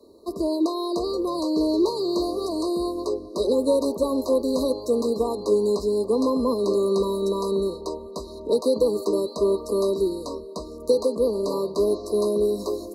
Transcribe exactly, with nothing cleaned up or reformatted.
Get it done for the head and the back, then you jig on my mind and my money. Make it dance like broccoli. Get the girl like broccoli.